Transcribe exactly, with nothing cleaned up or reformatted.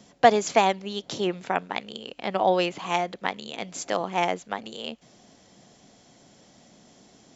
but his family came from money and always had money and still has money.